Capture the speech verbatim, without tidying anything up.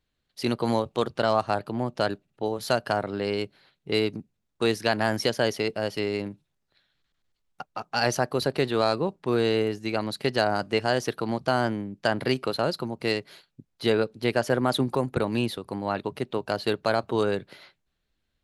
sino como por trabajar como tal, por sacarle eh, pues ganancias a ese, a ese, a, a esa cosa que yo hago, pues digamos que ya deja de ser como tan, tan rico, ¿sabes? Como que llega, llega a ser más un compromiso, como algo que toca hacer para poder